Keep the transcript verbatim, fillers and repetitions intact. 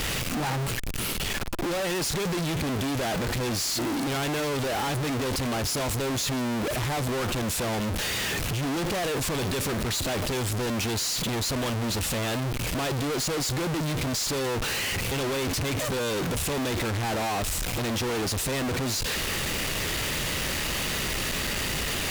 Well, it's good that you can do that because, you know, I know that I've been guilty myself. Those who have worked in film, you look at it from a different perspective than just, you know, someone who's a fan might do it. So it's good that you can still, in a way, take the, the filmmaker hat off and enjoy it as a fan because